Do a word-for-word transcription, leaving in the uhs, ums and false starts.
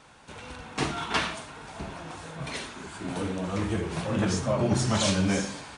Oh, he's smashing the net.